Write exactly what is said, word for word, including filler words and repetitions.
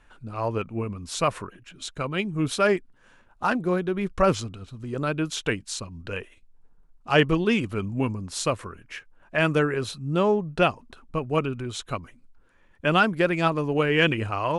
Now that women's suffrage is coming, who say, I'm going to be president of the United States someday. I believe in women's suffrage, and there is no doubt but what it is coming. And I'm getting out of the way anyhow,